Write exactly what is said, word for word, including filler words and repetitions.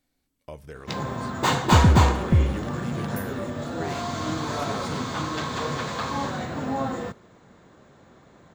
of their lives. You weren't even married.